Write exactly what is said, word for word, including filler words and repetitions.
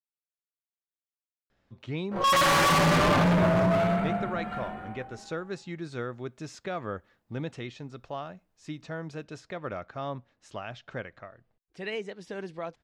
Game Make the right call and get the service you deserve with Discover. Limitations apply. See terms at discover dot com slash credit card. Today's episode is brought